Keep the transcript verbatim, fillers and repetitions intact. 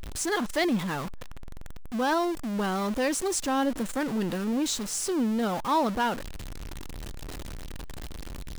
It's enough, anyhow. Well, well, there's Lestrade at the front window, and we shall soon know all about it.